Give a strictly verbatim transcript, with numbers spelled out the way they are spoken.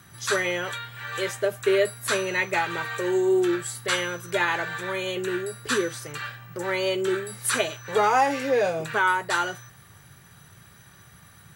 Tramp. It's the fifteen, I got my food stamps, got a brand new piercing, brand new tech. Right here. Five dollar